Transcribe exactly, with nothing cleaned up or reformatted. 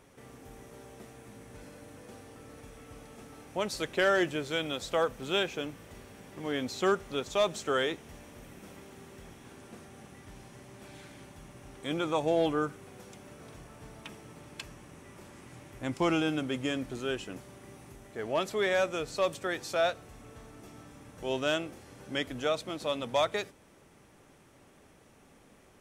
Once the carriage is in the start position, we insert the substrate into the holder and put it in the begin position. Okay, once we have the substrate set, we'll then make adjustments on the bucket.